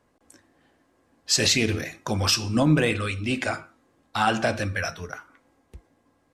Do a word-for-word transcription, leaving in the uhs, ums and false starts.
Se sirve, como su nombre lo indica, a alta temperatura.